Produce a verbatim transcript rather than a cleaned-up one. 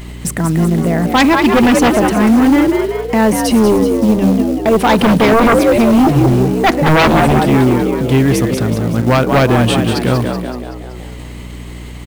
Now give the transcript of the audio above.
Just gone then and there. If I have to give myself a time limit as to, you know, if I can bear this pain. Why do you think you gave yourself a time limit? Like, why, why didn't you just go?